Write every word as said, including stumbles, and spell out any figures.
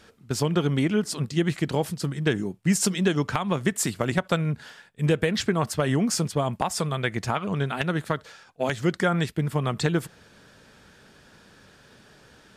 besondere Mädels und die habe ich getroffen zum Interview. Wie es zum Interview kam, war witzig, weil ich habe dann in der Band spielen auch zwei Jungs, und zwar am Bass und an der Gitarre, und den einen habe ich gefragt, oh, ich würde gern, ich bin von einem Telefon